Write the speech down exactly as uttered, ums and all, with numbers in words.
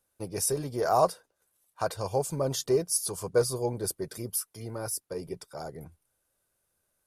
Seine gesellige Art hat Herr Hoffmann stets zur Verbesserung des Betriebsklimas beigetragen.